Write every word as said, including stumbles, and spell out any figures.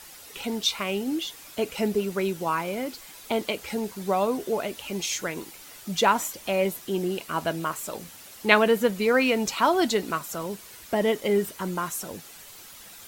can change, it can be rewired, and it can grow or it can shrink, just as any other muscle. Now, it is a very intelligent muscle, but it is a muscle.